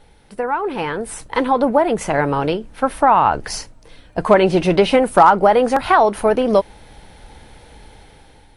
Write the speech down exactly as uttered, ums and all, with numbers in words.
their own hands and hold a wedding ceremony for frogs. According to tradition, frog weddings are held for the local